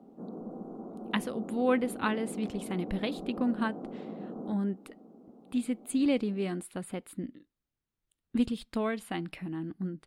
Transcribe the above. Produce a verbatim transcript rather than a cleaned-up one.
Also obwohl das alles wirklich seine Berechtigung hat und diese Ziele, die wir uns da setzen, wirklich toll sein können und